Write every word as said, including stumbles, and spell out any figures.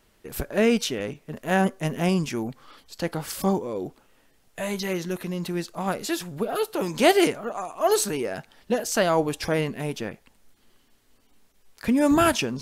for A J, an, an angel, to take a photo. A J is looking into his eye. It's just, I just don't get it. Honestly, yeah. Let's say I was training A J. Can you imagine